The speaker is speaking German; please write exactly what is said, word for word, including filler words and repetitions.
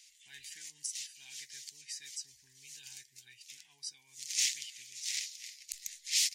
weil für uns die Frage der Durchsetzung von Minderheitenrechten außerordentlich wichtig ist.